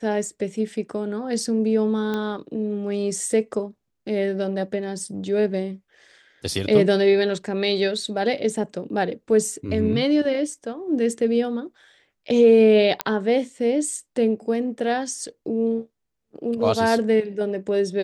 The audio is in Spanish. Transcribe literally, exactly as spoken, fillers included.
está específico, ¿no? Es un bioma muy seco, eh, donde apenas llueve, eh, ¿Desierto? donde viven los camellos, ¿vale? Exacto, vale. Pues en Ujú. medio de esto, de este bioma, eh, a veces te encuentras un, un Oasis. lugar de, donde puedes